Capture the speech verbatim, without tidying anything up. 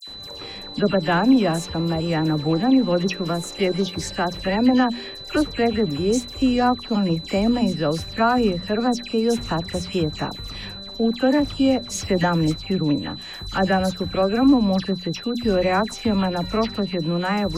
Dobar dan, ja sam Marijana Budan i vodit ću vas sljedeći sat vremena kroz pregled vijesti i aktualnih tema iz Australije, Hrvatske i ostatka svijeta. Utorak je sedamnaesti rujna, a danas u programu možete čuti o reakcijama na prošlotjednu najavu